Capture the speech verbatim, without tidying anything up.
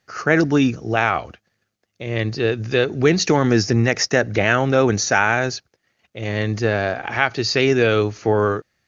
incredibly loud. And uh, the windstorm is the next step down, though, in size. And uh, I have to say, though, for